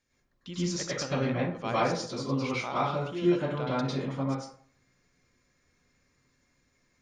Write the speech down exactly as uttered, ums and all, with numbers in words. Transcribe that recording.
Dieses Experiment beweist, dass unsere Sprache viel redundante Informationen